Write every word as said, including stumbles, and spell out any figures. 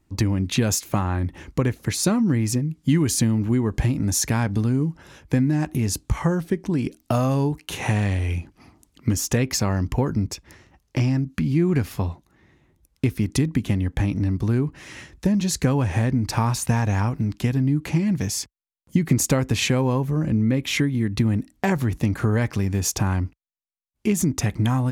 doing just fine. But if for some reason you assumed we were painting the sky blue, then that is perfectly okay. Mistakes are important and beautiful. If you did begin your painting in blue, then just go ahead and toss that out and get a new canvas. You can start the show over and make sure you're doing everything correctly this time. Isn't technology